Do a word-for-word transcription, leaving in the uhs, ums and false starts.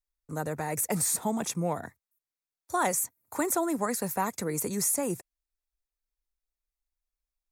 leather bags, and so much more. Plus, Quince only works with factories that use safe